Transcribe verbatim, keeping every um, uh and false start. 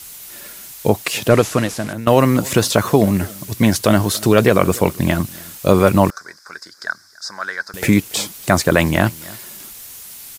Och det har då funnits en enorm frustration, åtminstone hos stora delar av befolkningen, över noll-covid-politiken som har legat och pyrt ganska länge.